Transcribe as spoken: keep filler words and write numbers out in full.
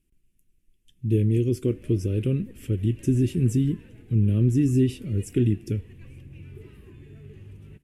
Der Meeresgott Poseidon verliebte sich in sie und nahm sie sich als Geliebte.